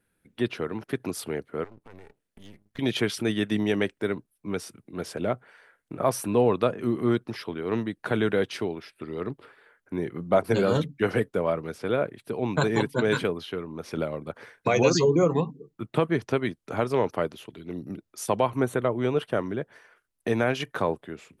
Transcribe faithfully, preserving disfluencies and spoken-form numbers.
Geçiyorum. Fitness'ımı yapıyorum. Hani gün içerisinde yediğim yemeklerim mes- mesela hani aslında orada ö- öğütmüş oluyorum. Bir kalori açığı oluşturuyorum. Hani bende Aha. birazcık göbek de var mesela. İşte onu da eritmeye çalışıyorum mesela orada. Bu arada Faydası oluyor mu? tabii tabii her zaman faydası oluyor. Yani sabah mesela uyanırken bile enerjik kalkıyorsun.